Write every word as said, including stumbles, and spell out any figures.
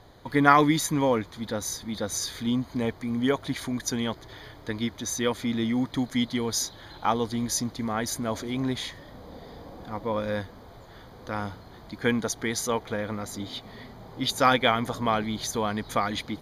und genau wissen wollt, wie das, wie das Flint-Knapping wirklich funktioniert, dann gibt es sehr viele YouTube-Videos. Allerdings sind die meisten auf Englisch, aber äh, da, die können das besser erklären als ich. Ich zeige einfach mal, wie ich so eine Pfeilspitze